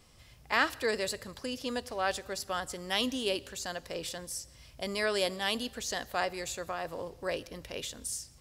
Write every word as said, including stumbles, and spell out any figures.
After, there's a complete hematologic response in ninety-eight percent of patients and nearly a ninety percent five-year survival rate in patients.